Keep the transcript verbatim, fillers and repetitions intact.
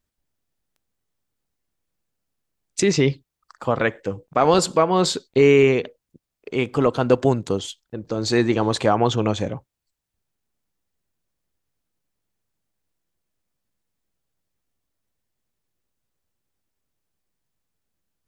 Sí, sí, correcto. Vamos, vamos eh, eh, colocando puntos. Entonces, digamos que vamos uno cero.